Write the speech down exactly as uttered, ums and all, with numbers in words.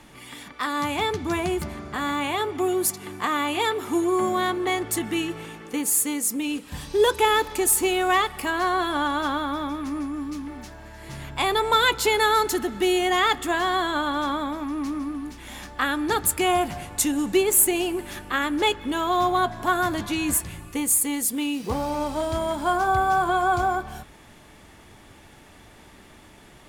I am brave, I am bruised, I am who I'm meant to be. This is me, look out, 'cause here I come. And I'm marching on to the beat I drum. I'm not scared to be seen, I make no apologies. This is me, whoa.